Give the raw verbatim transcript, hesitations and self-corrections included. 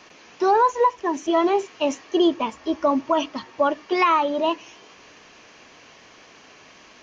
Todas las canciones escritas y compuestas por Claire